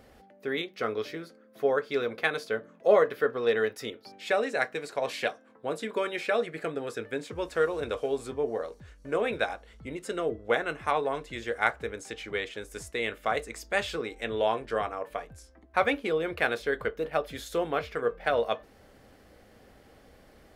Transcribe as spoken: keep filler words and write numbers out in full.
three. Jungle shoes. four. Helium canister or defibrillator in teams. Shelly's active is called Shell. Once you go in your shell, you become the most invincible turtle in the whole Zuba world. Knowing that, you need to know when and how long to use your active in situations to stay in fights, especially in long drawn out fights. Having helium canister equipped helps you so much to repel up